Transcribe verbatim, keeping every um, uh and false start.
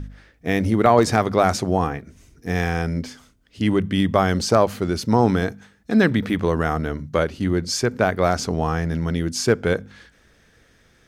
And he would always have a glass of wine. And he would be by himself for this moment, and there'd be people around him, but he would sip that glass of wine, and when he would sip it,